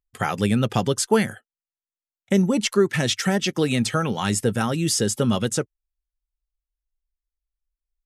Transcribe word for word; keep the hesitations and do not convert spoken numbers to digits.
proudly in the public square? And which group has tragically internalized the value system of its